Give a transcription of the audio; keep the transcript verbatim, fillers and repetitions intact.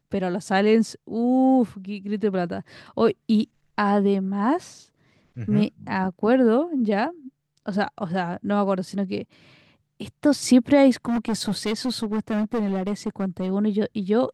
Pero los aliens, uff, qué grito de plata. Oh, y además, Ujú. me acuerdo ya, o sea, o sea, no me acuerdo, sino que esto siempre hay como que sucesos supuestamente en el área cincuenta y uno y uno y yo, y yo